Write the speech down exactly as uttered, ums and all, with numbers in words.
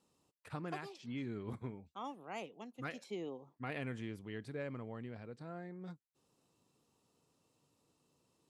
Coming okay. at you. All right, one fifty-two. My, my energy is weird today. I'm going to warn you ahead of time.